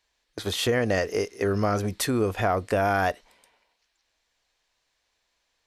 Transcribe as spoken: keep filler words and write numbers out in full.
for sharing that. It, it reminds me too of how God